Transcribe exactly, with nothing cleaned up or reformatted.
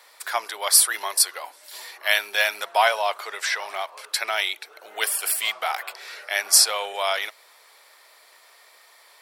come to us three months ago. And then the bylaw could have shown up tonight with the feedback. And so, uh, you know,